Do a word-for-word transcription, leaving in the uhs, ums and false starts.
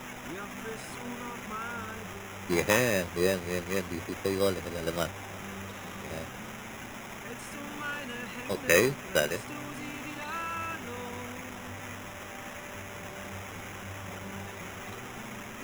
Bien, bien, bien, bien, dieciséis goles el alemán. Bien. Ok, dale.